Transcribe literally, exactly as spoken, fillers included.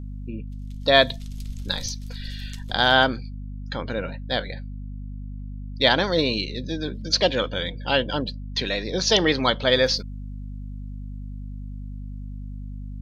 He dead. Nice. Um, come on, put it away. There we go. Yeah, I don't really... The, the, the schedule uploading. I, I'm too lazy. It's the same reason why playlists...